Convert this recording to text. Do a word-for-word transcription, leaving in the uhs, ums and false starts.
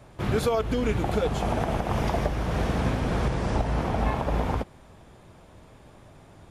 This our duty to cut you.